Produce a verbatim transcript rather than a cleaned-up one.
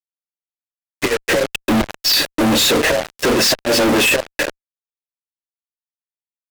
The approach to Mass was surprised at the size of the shadow.